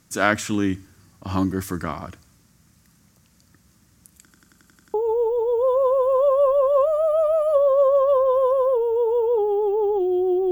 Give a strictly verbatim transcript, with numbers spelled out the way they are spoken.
It's actually a hunger for God.